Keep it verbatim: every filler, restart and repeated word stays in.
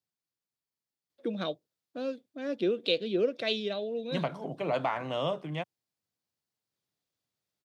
Trung học, nó, nó kiểu kẹt ở giữa, nó cay gì đâu luôn á. Nhưng mà có một cái loại bạn nữa tôi nhớ